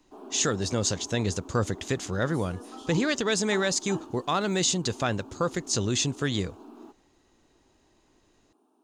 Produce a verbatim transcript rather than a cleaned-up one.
Sure, there's no such thing as the perfect fit for everyone, but here at the Resume Rescue, we're on a mission to find the perfect solution for you.